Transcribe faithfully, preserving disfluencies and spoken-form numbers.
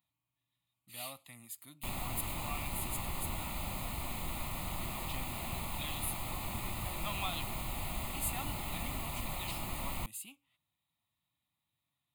бяла тениска, германски ланец с кръста, учебно, отглежда се върху едно малко. И сега да променим научим нещо, отворихме си.